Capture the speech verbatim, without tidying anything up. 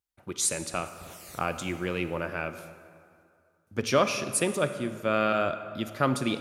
which center uh, do you really want to have? But Josh, it seems like you've uh, you've come to the